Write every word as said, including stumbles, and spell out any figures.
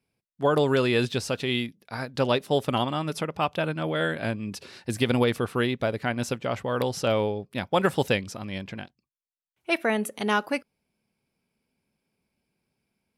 Wordle really is just such a uh, delightful phenomenon that sort of popped out of nowhere and is given away for free by the kindness of Josh Wardle. So yeah, wonderful things on the internet. Hey friends, and now a quick